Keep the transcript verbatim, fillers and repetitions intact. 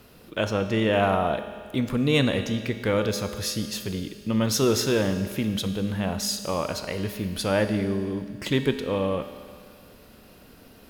Altså, det er imponerende, at de ikke kan gøre det så præcis, fordi når man sidder og ser en film som den her, og altså alle film, så er det jo klippet og